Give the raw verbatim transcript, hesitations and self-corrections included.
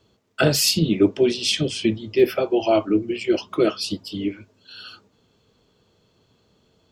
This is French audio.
Ainsi, l'opposition se dit défavorable aux mesures coercitives.